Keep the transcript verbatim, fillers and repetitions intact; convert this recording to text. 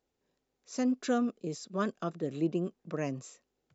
Centrum IS one of The leading brands